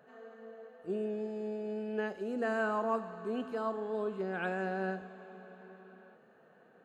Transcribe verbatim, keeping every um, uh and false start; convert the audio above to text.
إن إلى ربك الرجعى